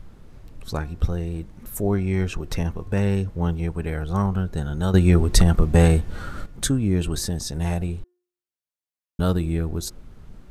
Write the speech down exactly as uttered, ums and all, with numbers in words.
It's like he played four years with Tampa Bay, one year with Arizona, then another year with Tampa Bay, two years with Cincinnati, another year with